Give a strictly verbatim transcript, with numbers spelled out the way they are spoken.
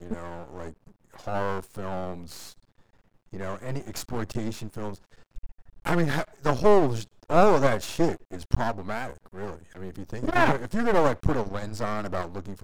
you know, like horror films, you know, any exploitation films. I mean, ha- the whole, all of that shit is problematic, really. I mean, if you think, yeah. if, you're, if you're gonna like put a lens on about looking for